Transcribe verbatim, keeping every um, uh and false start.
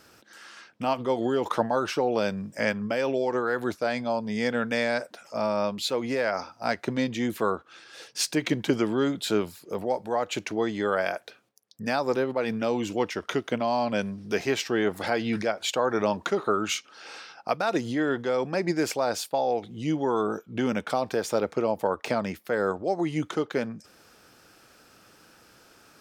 not go real commercial and, and mail order everything on the internet. Um, so yeah, I commend you for sticking to the roots of, of what brought you to where you're at. Now that everybody knows what you're cooking on and the history of how you got started on cookers, about a year ago, maybe this last fall, you were doing a contest that I put on for our county fair. What were you cooking?